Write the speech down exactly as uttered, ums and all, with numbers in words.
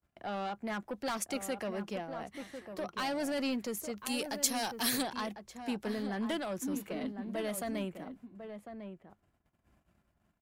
Uh, अपने आप को प्लास्टिक uh, से कवर किया हुआ है, तो आई वॉज वेरी इंटरेस्टेड कि अच्छा are people in London also scared, but ऐसा नहीं था बट ऐसा नहीं था